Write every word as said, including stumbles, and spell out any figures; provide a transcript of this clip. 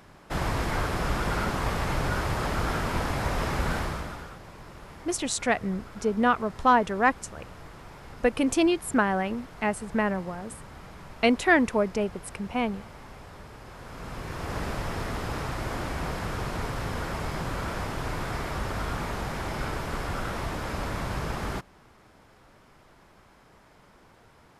Mister Stretton did not reply directly, but continued smiling, as his manner was, and turned toward David's companion.